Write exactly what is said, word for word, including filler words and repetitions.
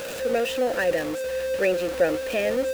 promotional items ranging from pins,